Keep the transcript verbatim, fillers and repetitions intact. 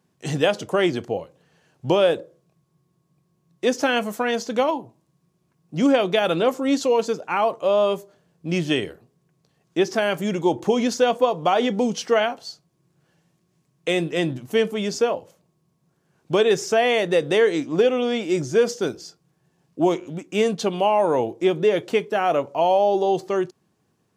That's the crazy part. But it's time for France to go. You have got enough resources out of Niger. It's time for you to go pull yourself up by your bootstraps and, and fend for yourself. But it's sad that their literally existence will end tomorrow if they're kicked out of all those thirteen.